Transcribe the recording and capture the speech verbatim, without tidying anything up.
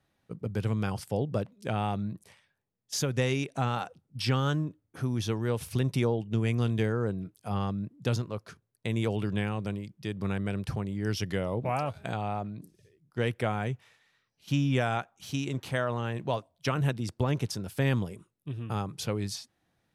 a bit of a mouthful, but um, so they, uh, John, who's a real flinty old New Englander and um, doesn't look any older now than he did when I met him twenty years ago. Wow. Um, great guy. He, uh, he and Caroline, well, John had these blankets in the family. Mm-hmm. Um, so his